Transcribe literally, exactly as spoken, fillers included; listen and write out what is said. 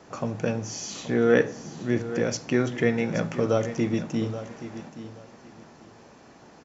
commensurate with their skills training and productivity.